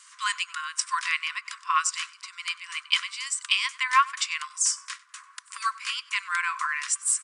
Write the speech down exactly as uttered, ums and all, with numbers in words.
blending modes for dynamic compositing to manipulate images and their alpha channels. For paint and roto artists,